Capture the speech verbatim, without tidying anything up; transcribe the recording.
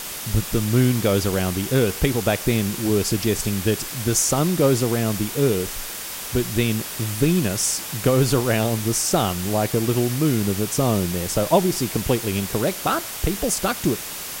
but the moon goes around the Earth. People back then were suggesting that the sun goes around the Earth, but then Venus goes around the sun like a little moon of its own there. So obviously completely incorrect, but people stuck to it.